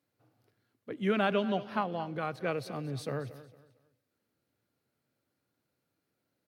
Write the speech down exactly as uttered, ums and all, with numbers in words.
But you and I don't know how long God's got us on this earth.